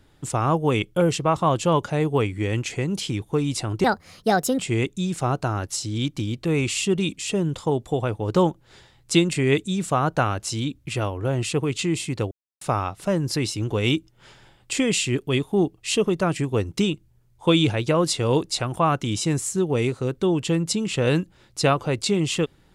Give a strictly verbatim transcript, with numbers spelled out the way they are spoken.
法委二十八号召开委员全体会议，强调要坚决依法打击敌对势力渗透破坏活动，坚决依法打击扰乱社会秩序的违法犯罪行为，确实维护社会大局稳定。会议还要求强化底线思维和斗争精神，加快建设